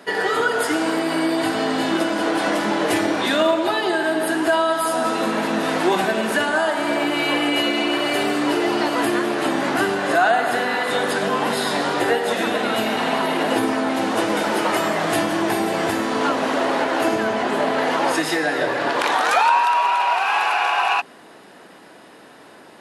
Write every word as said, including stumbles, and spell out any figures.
谢谢大家。